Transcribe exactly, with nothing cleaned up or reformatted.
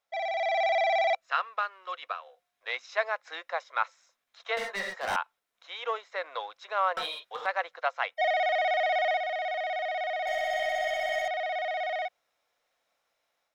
さんばん乗り場を列車が通過します。危険ですから黄色い線の内側にお下がりください。